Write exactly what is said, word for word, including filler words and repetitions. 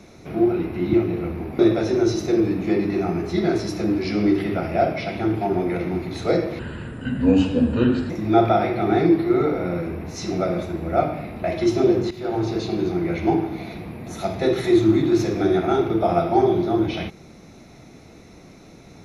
Pour les pays en développement. On est passé d'un système de dualité normative à un système de géométrie variable, chacun prend l'engagement qu'il souhaite. Et dans ce contexte, il m'apparaît quand même que, euh, si on va vers ce niveau-là, la question de la différenciation des engagements sera peut-être résolue de cette manière-là, un peu par la bande, en disant de chaque